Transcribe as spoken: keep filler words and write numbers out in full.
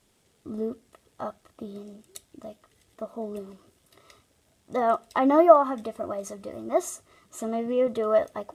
loop up the, like, the whole loom. Now, I know you all have different ways of doing this. Some of you do it like